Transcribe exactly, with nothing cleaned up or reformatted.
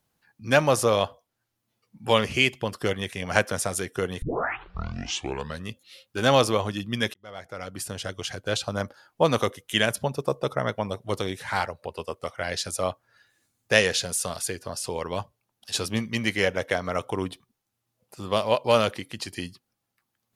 nem az a valami hét pont környékén, vagy hetven százalék környékén, valamennyi, de nem az van, hogy így mindenki bevágta rá a biztonságos hetes, hanem vannak, akik kilenc pontot adtak rá, meg vannak, voltak, akik három pontot adtak rá, és ez a teljesen szét van szórva, és az mind, mindig érdekel, mert akkor úgy van, van, aki kicsit így